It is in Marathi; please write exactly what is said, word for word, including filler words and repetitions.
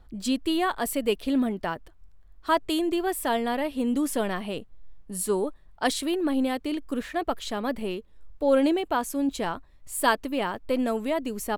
जितिया असे देखील म्हणतात, हा तीन दिवस चालणारा हिंदू सण आहे, जो अश्विन महिन्यातील कृष्ण पक्षामध्ये पौर्णिमेपासूनच्या सातव्या ते नवव्या दिवसापर्यंत चालतो.